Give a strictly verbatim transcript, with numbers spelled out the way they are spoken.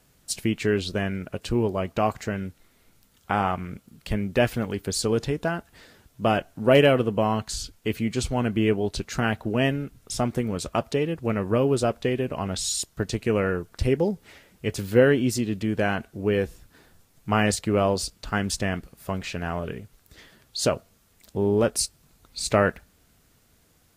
features, then a tool like Doctrine um, can definitely facilitate that. But right out of the box, if you just want to be able to track when something was updated, when a row was updated on a particular table, it's very easy to do that with MySQL's timestamp functionality. So let's start